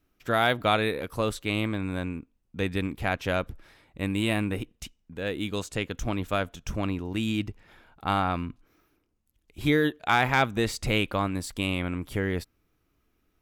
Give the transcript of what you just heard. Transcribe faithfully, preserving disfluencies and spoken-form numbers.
drive, got it a close game, and then they didn't catch up. In the end, the, the Eagles take a twenty-five to twenty lead. Um, here, I have this take on this game, and I'm curious.